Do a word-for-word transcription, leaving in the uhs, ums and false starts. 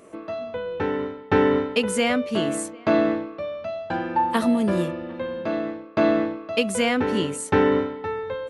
Exam piece. Harmonier. Exam piece.